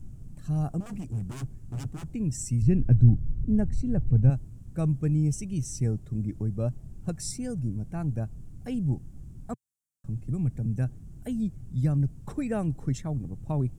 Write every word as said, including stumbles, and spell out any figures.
ꯊꯥ ꯑꯃꯒꯤ ꯑꯣꯏꯕ ꯔꯤꯄꯣꯔꯇꯤꯡ ꯁꯤꯖꯟ ꯑꯗꯨ ꯅꯛꯁꯤꯜꯂꯛꯄꯗ ꯀꯝꯄꯅꯤ ꯑꯁꯤꯒꯤ ꯁꯦꯜ-ꯊꯨꯝꯒꯤ ꯑꯣꯏꯕ ꯍꯛꯁꯦꯜꯒꯤ ꯃꯇꯥꯡꯗ ꯑꯩꯕꯨ ꯐꯪꯈꯤꯕ ꯃꯇꯝꯗ ꯑꯩ ꯌꯥꯝꯅ ꯈꯣꯏꯔꯥꯡ ꯈꯣꯏꯁꯥꯎꯅꯕ ꯐꯥꯎꯏ꯫